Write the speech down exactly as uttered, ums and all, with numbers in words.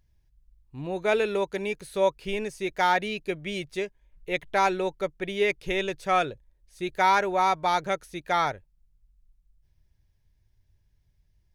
मुगललोकनिक सोखीन सिकारीक बीच एकटा लोकप्रिय खेल छल शिकार वा बाघक सिकार।